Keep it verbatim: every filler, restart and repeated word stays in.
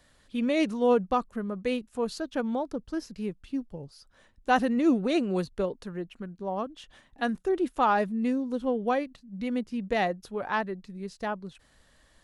He made Lord Buckram a bait for such a multiplicity of pupils that a new wing was built to Richmond Lodge, and thirty-five new little white dimity beds were added to the establishment.